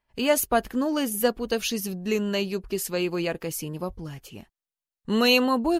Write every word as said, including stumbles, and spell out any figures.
Я споткнулась, запутавшись в длинной юбке своего ярко-синего платья. Моему бойкому